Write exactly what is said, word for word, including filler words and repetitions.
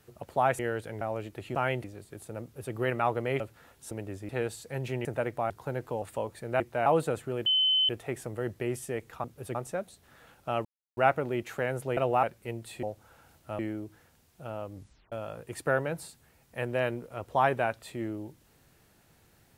applies here and technology to human diseases. It's, an, it's a great amalgamation of human disease, engineering, synthetic bio, clinical folks, and that, that allows us really to take some very basic con concepts, uh, rapidly translate a lot into uh, to, um, uh, experiments, and then apply that to